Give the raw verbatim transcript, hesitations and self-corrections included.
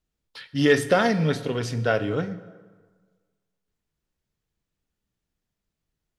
Y está en nuestro vecindario, ¿eh?